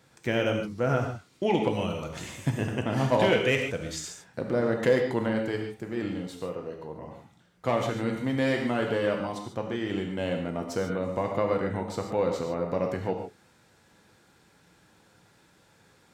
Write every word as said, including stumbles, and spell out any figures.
käydään vähän ulkomailla työtehtävissä. Jag blev en keikku ner till, till Vilnius förra veckan. Kanske nu inte min egna idé att man skulle ta bilen ner, men att sen då en par kaverin hoxade på så var jag bara till hopp.